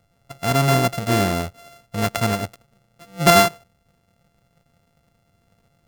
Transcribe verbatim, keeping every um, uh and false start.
I don't know what to do. And I kind of